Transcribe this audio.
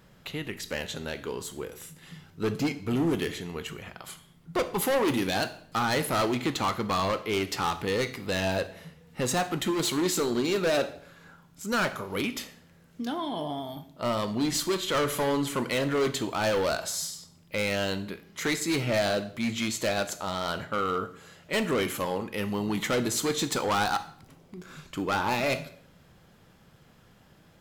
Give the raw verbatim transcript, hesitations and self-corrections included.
kid expansion that goes with the Deep Blue edition, which we have. But before we do that, I thought we could talk about a topic that has happened to us recently that is not great. No. Um, we switched our phones from Android to iOS, and Tracy had B G Stats on her Android phone, and when we tried to switch it to I, to I,